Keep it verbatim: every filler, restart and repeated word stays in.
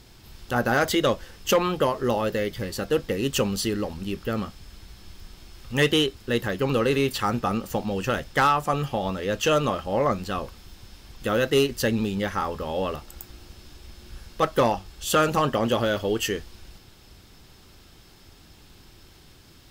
但係大家知道中國內地其實都幾重視農業㗎嘛，呢啲你提供到呢啲產品服務出嚟，加分項嚟嘅，將來可能就有一啲正面嘅效果㗎啦。不過商湯講咗佢嘅好處。